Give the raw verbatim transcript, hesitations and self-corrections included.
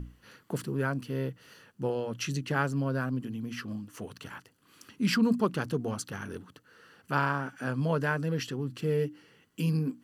گفته بودن که با چیزی که از مادر میدونیم ایشون فوت کرده. ایشون اون پاکت رو باز کرده بود و مادر نوشته بود که این